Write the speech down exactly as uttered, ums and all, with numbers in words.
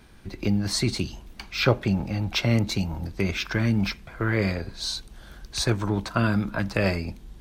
in the city, shopping and chanting their strange prayers several times a day.